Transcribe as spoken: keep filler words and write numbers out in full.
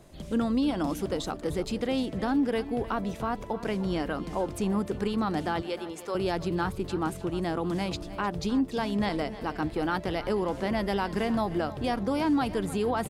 În o mie nouă sute șaptezeci și trei, Dan Grecu a bifat o premieră. A obținut prima medalie din istoria gimnasticii masculine românești, argint la inele, la campionatele europene de la Grenoble, iar doi ani mai târziu a